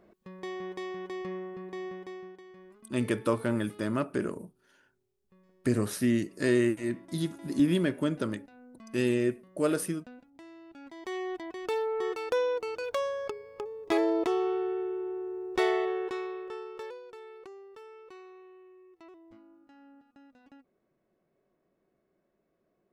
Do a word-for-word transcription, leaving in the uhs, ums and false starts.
en que tocan el tema, pero, pero sí. Eh, y, y dime, cuéntame, eh, ¿cuál ha sido?